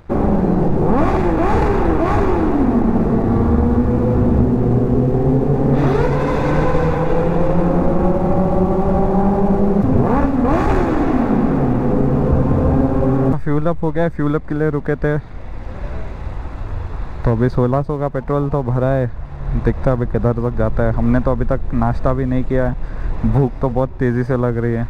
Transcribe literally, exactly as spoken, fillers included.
Fuel up हो गया, fuel up के लिए रुके थे तो अभी सोलह सौ का पेट्रोल तो भरा है, दिखता है अभी किधर तक जाता है। हमने तो अभी तक नाश्ता भी नहीं किया है, भूख तो बहुत तेज़ी से लग रही है।